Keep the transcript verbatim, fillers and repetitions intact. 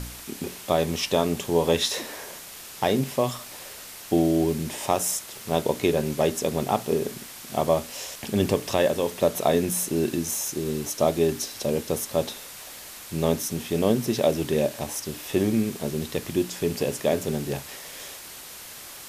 beim Sternentor recht einfach und fast, na okay, dann weicht es irgendwann ab, aber in den Top drei, also auf Platz eins ist Stargate Director's Cut neunzehnhundertvierundneunzig, also der erste Film, also nicht der Pilotfilm zu S G eins, sondern der